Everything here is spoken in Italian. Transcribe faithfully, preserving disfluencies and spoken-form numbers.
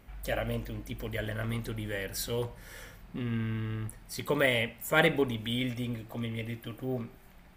chiaramente un tipo di allenamento diverso. Mm, siccome fare bodybuilding, come mi hai detto tu,